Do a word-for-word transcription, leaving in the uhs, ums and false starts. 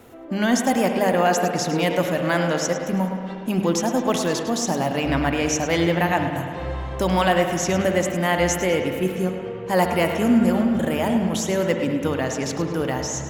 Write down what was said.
No estaría claro hasta que su nieto Fernando séptimo, impulsado por su esposa la reina María Isabel de Braganza, tomó la decisión de destinar este edificio a la creación de un Real Museo de Pinturas y Esculturas.